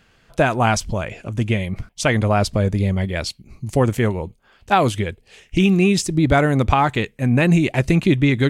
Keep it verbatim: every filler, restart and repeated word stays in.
That last play of the game, second to last play of the game, I guess, before the field goal, that was good. He needs to be better in the pocket, and then he, I think he'd be a good